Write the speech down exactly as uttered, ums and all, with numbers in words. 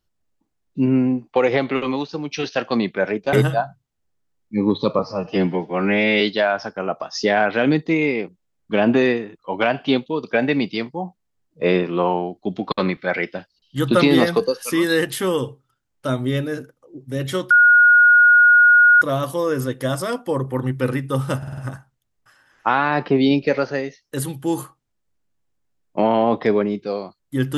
Mm, por ejemplo, me gusta mucho estar con mi perrita. Ajá. Me gusta pasar tiempo con ella, sacarla a pasear. Realmente grande o gran tiempo, grande mi tiempo, eh, lo ocupo con mi perrita. Yo ¿Tú tienes también, mascotas, sí, perros? de hecho, también, es- de hecho, trabajo desde casa por, por mi perrito. Ah, qué bien, ¿qué raza es? Es un pug. Oh, qué bonito. ¿Y el